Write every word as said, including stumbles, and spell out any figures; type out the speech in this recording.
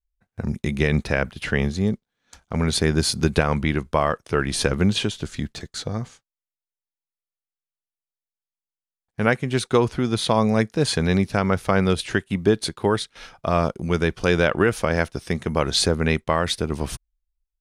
I'm again tab to transient. I'm going to say this is the downbeat of bar thirty-seven. It's just a few ticks off. And I can just go through the song like this. And anytime I find those tricky bits, of course, uh, where they play that riff, I have to think about a seven eight bar instead of a